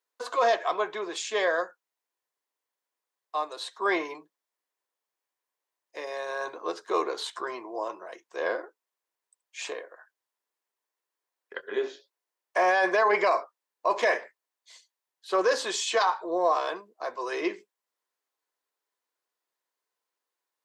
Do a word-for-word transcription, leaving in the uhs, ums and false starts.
let's go ahead. I'm going to do the share on the screen. And let's go to screen one right there. Share. There it is. And there we go. Okay. So this is shot one, I believe.